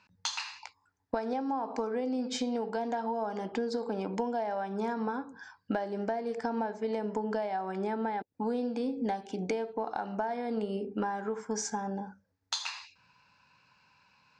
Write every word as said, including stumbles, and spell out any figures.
Wanyama wa porini nchini Uganda huwa wanatunzwa kwenye mbuga ya wanyama mbalimbali kama vile mbuga ya wanyama ya Bwindi na Kidepo ambayo ni maarufu sana.